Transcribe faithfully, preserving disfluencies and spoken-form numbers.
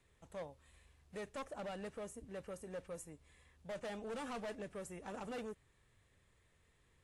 at all. They talked about leprosy, leprosy, leprosy, but um, we don't have white leprosy. I, I've not even